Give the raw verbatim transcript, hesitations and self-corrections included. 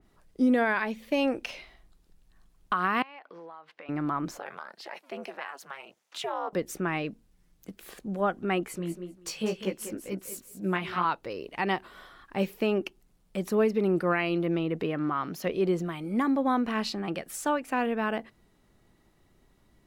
You know, I think I love being a mum so much. I think of it as my job. It's my, it's what makes me tick. It's it's my heartbeat. And it, I think it's always been ingrained in me to be a mum. So it is my number one passion. I get so excited about it.